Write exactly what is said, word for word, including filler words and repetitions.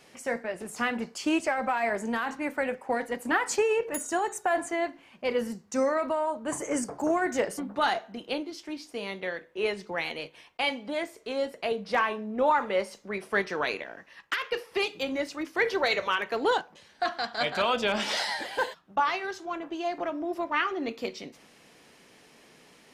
Surface. It's time to teach our buyers not to be afraid of quartz. It's not cheap. It's still expensive. It is durable. This is gorgeous. But the industry standard is granite. And this is a ginormous refrigerator. I could fit in this refrigerator, Monica. Look. I told you. Buyers want to be able to move around in the kitchen.